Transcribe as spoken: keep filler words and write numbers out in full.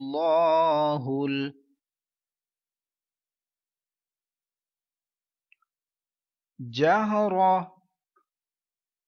Allahul jahra